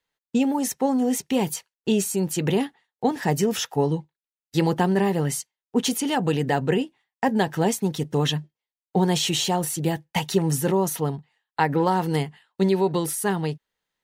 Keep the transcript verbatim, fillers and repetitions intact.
Ему исполнилось пять, и с сентября он ходил в школу. Ему там нравилось. Учителя были добры, одноклассники тоже. Он ощущал себя таким взрослым, а главное, у него был самый